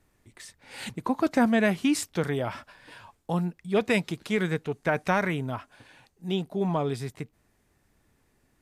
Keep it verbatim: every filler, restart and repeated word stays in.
Niin koko tämä meidän historia on jotenkin kirjoitettu tämä tarina niin kummallisesti.